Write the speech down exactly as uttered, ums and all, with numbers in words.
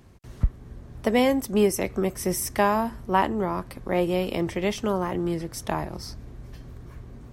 The band's music mixes ska, Latin rock, reggae, and traditional Latin music styles.